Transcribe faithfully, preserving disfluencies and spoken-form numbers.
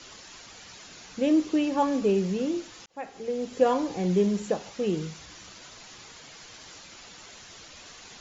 Lim Quee Hong Daisy, Quek Ling Kiong and Lim Seok Hui.